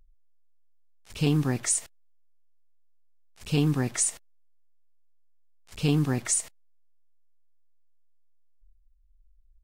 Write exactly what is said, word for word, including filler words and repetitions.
Cambrix, Cambrix, Cambrix.